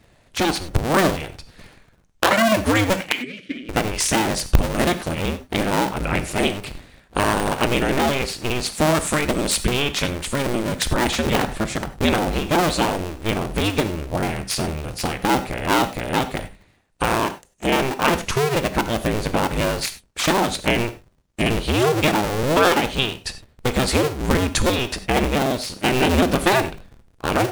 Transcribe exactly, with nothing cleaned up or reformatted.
Just brilliant. I don't agree with anything that he says politically, you know, I think. Uh, I mean, I know he's he's for freedom of speech and freedom of expression, yeah, for sure. You know, he goes on, you know, vegan rants, and it's like, okay, okay, okay. Uh, and I've tweeted a couple of things about his shows, and and he'll get a lot of heat, because he'll retweet, and he'll, and then he'll defend. I don't